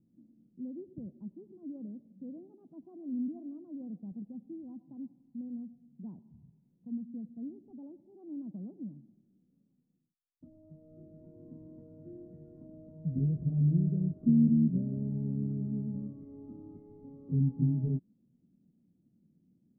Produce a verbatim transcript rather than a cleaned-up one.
le dice a sus mayores que vengan a pasar el invierno a Mallorca porque así gastan menos gas, como si els països catalans fueran una colonia. Déjame la oscuridad contigo.